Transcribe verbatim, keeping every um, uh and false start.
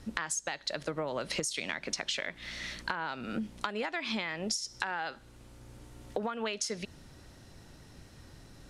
aspect of the role of history in architecture. Um, on the other hand, uh, one way to view